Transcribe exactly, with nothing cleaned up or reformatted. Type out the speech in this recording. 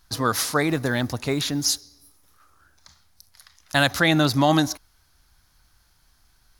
we're afraid of their implications. And I pray in those moments,